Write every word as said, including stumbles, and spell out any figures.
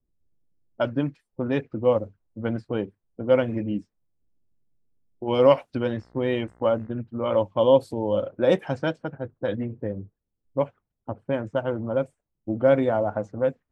قدمت في كلية تجارة في بني سويف، تجارة إنجليزي. ورحت بني سويف وقدمت الورقة وخلاص، ولقيت حاسبات فتحت تقديم تاني. رحت حرفيا ساحب الملف وجري على حاسبات